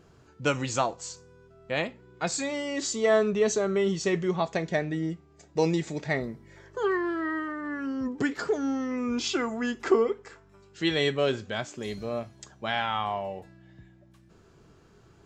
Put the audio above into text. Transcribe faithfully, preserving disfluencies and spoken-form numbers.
the results. Okay? I see C N, D S M A, he say build half tank candy, don't need full tank. Hmm, bacon, should we cook? Free labor is best labor. Wow.